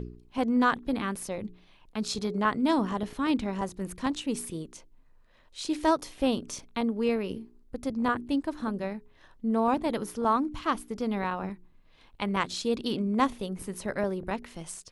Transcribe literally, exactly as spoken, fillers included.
had not been answered, and she did not know how to find her husband's country seat. She felt faint and weary, but did not think of hunger, nor that it was long past the dinner hour, and that she had eaten nothing since her early breakfast.